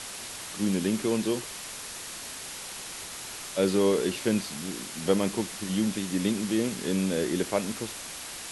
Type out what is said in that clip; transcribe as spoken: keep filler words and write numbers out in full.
Grüne Linke und so. Also ich finde, wenn man guckt, wie die Jugendlichen die Linken wählen, in äh, Elefantenkostümen,